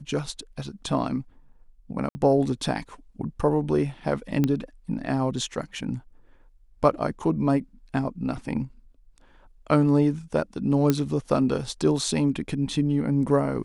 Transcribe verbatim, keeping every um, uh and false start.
just at a time when a bold attack would probably have ended in our destruction. But I could make out nothing, only that the noise of the thunder still seemed to continue and grow